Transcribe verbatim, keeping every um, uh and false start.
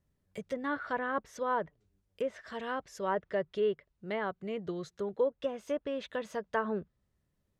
इतना खराब स्वाद! इस खराब स्वाद का केक मैं अपने दोस्तों को कैसे पेश कर सकता हूँ?